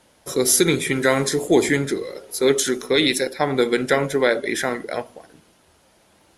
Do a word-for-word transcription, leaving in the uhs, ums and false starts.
和司令勋章之获勋者，则只可以在他们的文章之外围上圆环。